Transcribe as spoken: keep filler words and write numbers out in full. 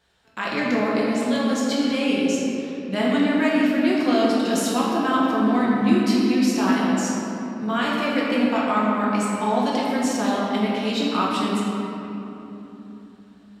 At your door in as little as two days. Then when you're ready for new clothes, just swap them out for more new-to-you styles. My favorite thing about Armoire is all the different style and occasion options